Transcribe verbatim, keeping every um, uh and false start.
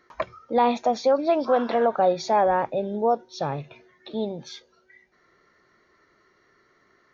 La estación se encuentra localizada en Woodside, Queens.